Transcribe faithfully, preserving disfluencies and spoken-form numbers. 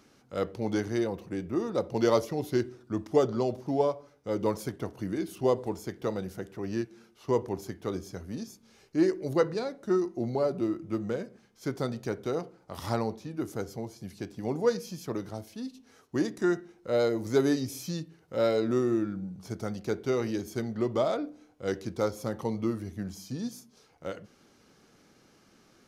euh, pondérée entre les deux. La pondération, c'est le poids de l'emploi euh, dans le secteur privé, soit pour le secteur manufacturier, soit pour le secteur des services. Et on voit bien qu'au mois de, de mai, cet indicateur ralentit de façon significative. On le voit ici sur le graphique. Vous voyez que euh, vous avez ici euh, le, cet indicateur I S M global euh, qui est à cinquante-deux virgule six. Euh,